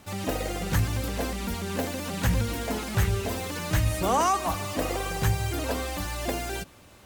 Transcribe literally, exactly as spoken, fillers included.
Sağ ol.